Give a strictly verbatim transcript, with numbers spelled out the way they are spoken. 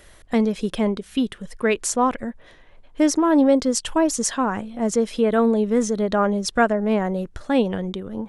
and if he can defeat with great slaughter, his monument is twice as high as if he had only visited on his brother man a plain undoing.